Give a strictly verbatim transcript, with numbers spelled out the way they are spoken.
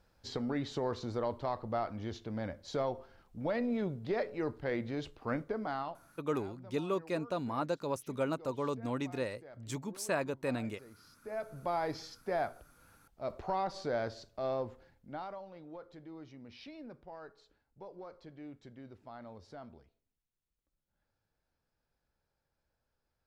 Some resources that I'll talk about in just a minute. So when you get your pages, print them out. ಗೆಲ್ಲೋಕೆ ಅಂತ ಮಾದಕ ವಸ್ತುಗಳನ್ನ ತಗೊಳ್ಳೋದು ನೋಡಿದ್ರೆ ಜುಗುಪ್ಸೆ ಆಗತ್ತೆ ನಂಗೆ. Step by step a process of not only what to do as you machine the parts, but what to do to do the final assembly.